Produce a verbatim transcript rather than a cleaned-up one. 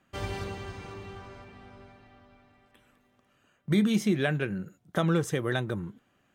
BBC London தமிழோசை வழங்கும்